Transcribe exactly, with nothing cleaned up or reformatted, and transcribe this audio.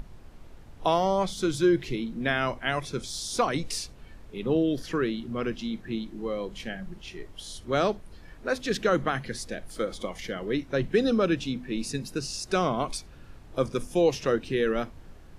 Are Suzuki now out of sight in all three MotoGP World Championships? Well, let's just go back a step first off, shall we? They've been in MotoGP since the start of the four-stroke era